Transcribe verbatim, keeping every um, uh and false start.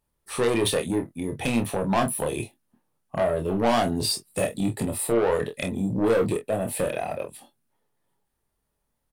produce that you're, you're paying for monthly are the ones that you can afford and you will get benefit out of.